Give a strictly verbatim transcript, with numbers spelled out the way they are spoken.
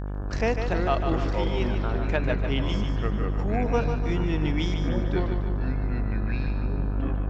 Prête à offrir un canapé lit pour une nuit ou deux.